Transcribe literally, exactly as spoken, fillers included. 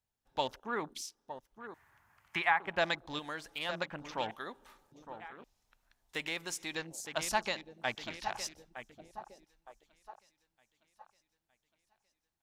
both groups, both groups, the academic bloomers and the control group, they gave the students a second I Q test.